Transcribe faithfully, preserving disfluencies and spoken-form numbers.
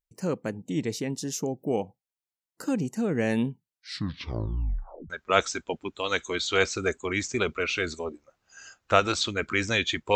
特本地的先知说过，克里特人市场praksi poput one koje su S A D koristile pre šest godina. Tada su ne priznajući